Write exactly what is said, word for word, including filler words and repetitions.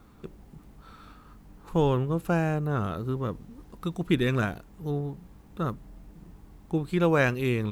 โหมันก็แฟนอ่ะคือแบบคือกูผิดเองแหละกูแบบกูขี้ระแวงเอง